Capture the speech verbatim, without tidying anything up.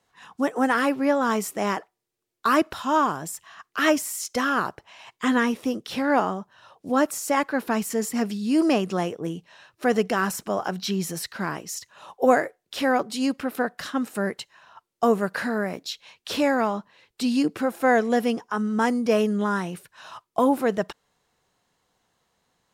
When, when I realize that, I pause, I stop, and I think, Carol, what sacrifices have you made lately for the gospel of Jesus Christ? Or, Carol, do you prefer comfort over courage? Carol, do you prefer living a mundane life over the